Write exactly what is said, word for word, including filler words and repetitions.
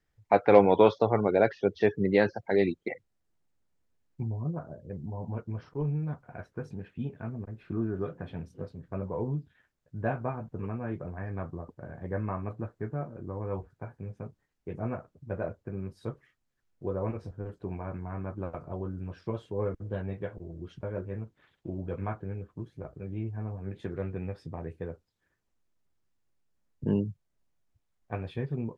حتى لو موضوع السفر ما جالكش، فانت شايف ان دي انسب حاجه ليك يعني. ما هو انا ما هو المشروع ان انا استثمر فيه، انا معيش فلوس دلوقتي عشان استثمر، فانا بقول ده بعد ما انا يبقى معايا مبلغ، اجمع مبلغ كده اللي هو لو فتحت مثلا يبقى انا بدات من الصفر. ولو انا سافرت ومع مع مبلغ او المشروع الصغير ده نجح واشتغل هنا وجمعت منه فلوس، لا دي انا ما اعملش براند لنفسي بعد كده. مم. انا شايف